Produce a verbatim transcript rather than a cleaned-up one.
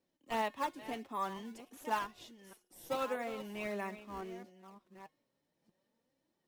uh, Pattykin Pond slash Southern Nearland Pond.